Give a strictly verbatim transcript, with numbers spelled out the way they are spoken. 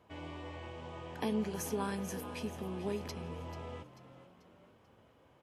Endless lines of people waiting.